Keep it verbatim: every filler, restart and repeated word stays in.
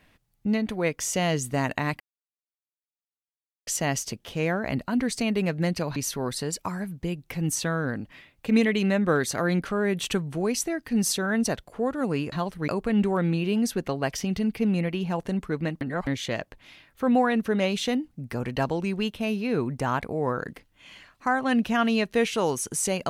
Nentwich says that access to care and understanding of mental resources are of big concern. Community members are encouraged to voice their concerns at quarterly health open-door meetings with the Lexington Community Health Improvement Partnership. For more information, go to W E K U dot org. Harlan County officials say